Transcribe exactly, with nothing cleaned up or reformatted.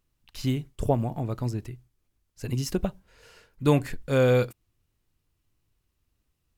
qui est trois mois en vacances d'été. Ça n'existe pas. Donc, euh,